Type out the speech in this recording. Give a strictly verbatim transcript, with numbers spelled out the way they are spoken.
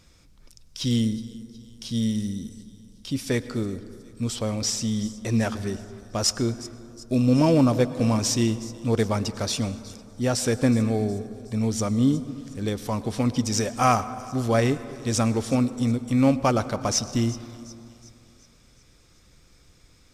qui, qui, qui fait que nous soyons si énervés. Parce que au moment où on avait commencé nos revendications, il y a certains de nos, de nos amis, les francophones, qui disaient « Ah, vous voyez, les anglophones, ils, ils n'ont pas la capacité